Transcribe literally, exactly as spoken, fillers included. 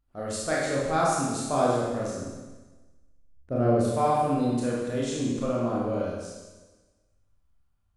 I respect your past and despise your present. But I was far from the interpretation you put on my words.